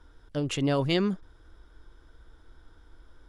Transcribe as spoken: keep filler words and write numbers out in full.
Don't you know him?